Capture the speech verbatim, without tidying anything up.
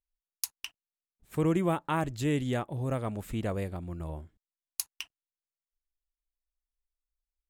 Bũrũri wa Algeria ũhũraga mũbira wega mũno.